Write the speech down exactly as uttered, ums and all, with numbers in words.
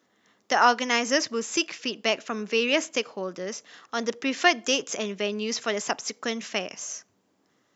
The organisers will seek feedback from various stakeholders on the preferred dates and venues for the subsequent fairs